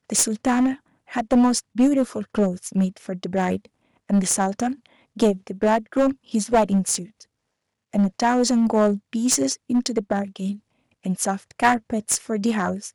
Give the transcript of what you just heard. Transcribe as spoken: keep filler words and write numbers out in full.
The sultana had the most beautiful clothes made for the bride, and the sultan gave the bridegroom his wedding suit, and a thousand gold pieces into the bargain, and soft carpets for the house,